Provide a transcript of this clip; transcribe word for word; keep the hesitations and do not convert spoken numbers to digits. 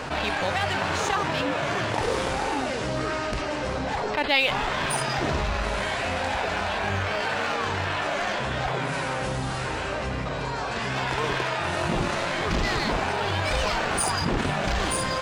people rather than shopping. God dang it.